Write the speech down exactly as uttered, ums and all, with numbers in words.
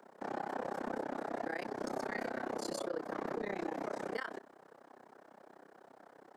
Right? It's just really cool. Very nice. Yeah.